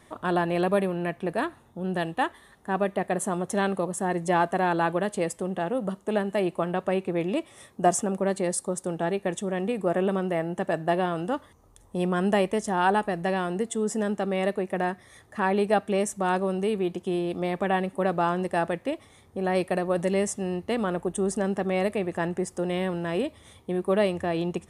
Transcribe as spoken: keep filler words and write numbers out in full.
అలా నిలబడి ఉన్నట్లుగా ఉందంట. కాబట్టి అక్కడ సంవత్సరానికి ఒకసారి జాతర అలా కూడా చేస్తుంటారు. భక్తులంతా ఈ కొండపైకి వెళ్ళి దర్శనం కూడా చేసుకొస్తుంటారు. ఇక్కడ చూడండి గొర్రెల మంద ఎంత పెద్దగా ఉందో. ఈ మంద అయితే చాలా పెద్దగా ఉంది. చూసినంత మేరకు ఇక్కడ ఖాళీగా ప్లేస్ బాగుంది, వీటికి మేపడానికి కూడా బాగుంది. కాబట్టి ఇలా ఇక్కడ వదిలేస్తుంటే మనకు చూసినంత మేరకు ఇవి కనిపిస్తూనే ఉన్నాయి. ఇవి కూడా ఇంకా ఇంటికి